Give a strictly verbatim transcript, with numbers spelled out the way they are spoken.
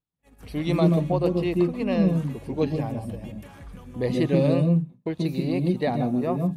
줄기만 좀 뻗었지 크기는 굵어지지 않았어요. 매실은 솔직히 기대 안 하고요.